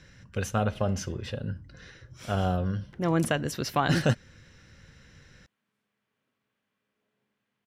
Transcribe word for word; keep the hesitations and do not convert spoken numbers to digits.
but it's not a fun solution. Um, no one said this was fun.